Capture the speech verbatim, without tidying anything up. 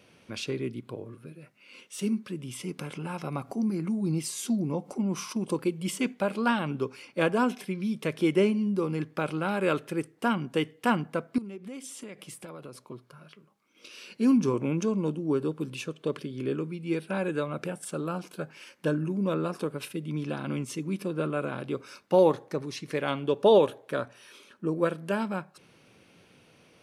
una serie di polvere. Sempre di sé parlava, ma come lui nessuno ho conosciuto che di sé parlando e ad altri vita chiedendo nel parlare altrettanta e tanta più ne desse a chi stava ad ascoltarlo. E un giorno, un giorno o due dopo il diciotto aprile, lo vidi errare da una piazza all'altra, dall'uno all'altro caffè di Milano, inseguito dalla radio. Porca, vociferando, porca! Lo guardava